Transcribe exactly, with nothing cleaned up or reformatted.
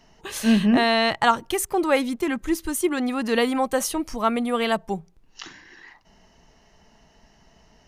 Mmh. Euh, alors, qu'est-ce qu'on doit éviter le plus possible au niveau de l'alimentation pour améliorer la peau ?